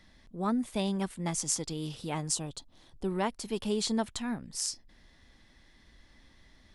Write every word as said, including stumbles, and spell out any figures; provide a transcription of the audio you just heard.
"One thing of necessity," he answered, "the rectification of terms."